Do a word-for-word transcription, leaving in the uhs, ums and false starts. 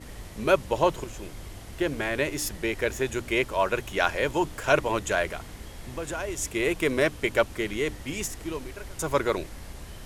میں بہت خوش ہوں کہ میں نے اس بیکر سے جو کیک آرڈر کیا ہے وہ گھر پہنچ جائے گا، بجائے اس کے کہ میں پک اپ کے لیے بیس کلومیٹر کا سفر کروں۔